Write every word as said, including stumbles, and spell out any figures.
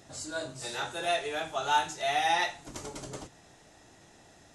Lunch. And after that, we went for lunch at